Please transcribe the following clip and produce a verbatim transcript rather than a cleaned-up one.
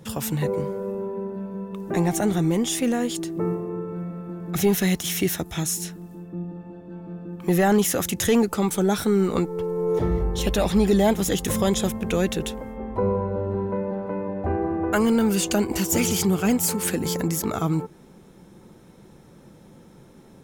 getroffen hätten. Ein ganz anderer Mensch vielleicht? Auf jeden Fall hätte ich viel verpasst. Mir wären nicht so auf die Tränen gekommen vor Lachen und ich hätte auch nie gelernt, was echte Freundschaft bedeutet. Angenommen, wir standen tatsächlich nur rein zufällig an diesem Abend